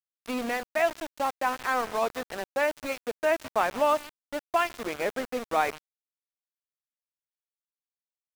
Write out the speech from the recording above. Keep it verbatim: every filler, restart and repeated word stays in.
The men failed to shut down Aaron Rodgers in a thirty-eight to thirty-five loss despite doing everything right.